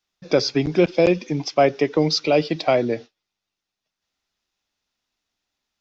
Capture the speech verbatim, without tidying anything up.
Das Winkelfeld in zwei deckungsgleiche Teile.